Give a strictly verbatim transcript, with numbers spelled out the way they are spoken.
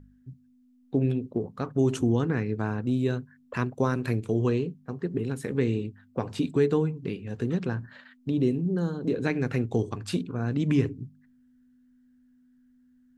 cung của các vua chúa này và đi uh, tham quan thành phố Huế. Xong tiếp đến là sẽ về Quảng Trị quê tôi để uh, thứ nhất là đi đến uh, địa danh là thành cổ Quảng Trị và đi biển.